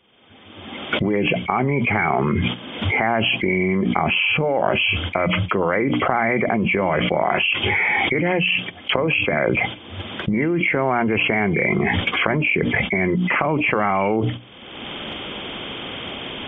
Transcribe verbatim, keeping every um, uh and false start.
with Omnicom has been a source of great pride and joy for us. It has fostered mutual understanding, friendship, and cultural